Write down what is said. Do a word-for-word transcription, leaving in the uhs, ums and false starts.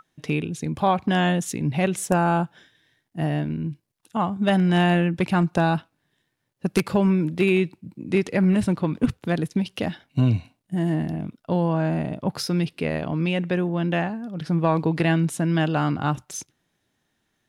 till sin partner, sin hälsa, eh, ja, vänner, bekanta. Så att det, kom, det, det är ett ämne som kommer upp väldigt mycket. Mm. Eh, och eh, också mycket om medberoende. Och liksom, var går gränsen mellan att